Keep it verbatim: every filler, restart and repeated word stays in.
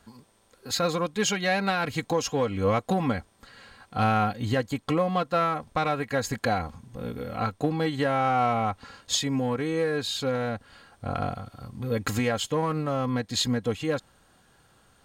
σας ρωτήσω για ένα αρχικό σχόλιο. Ακούμε α, για κυκλώματα παραδικαστικά. Ακούμε για συμμορίες α, εκβιαστών με τη συμμετοχή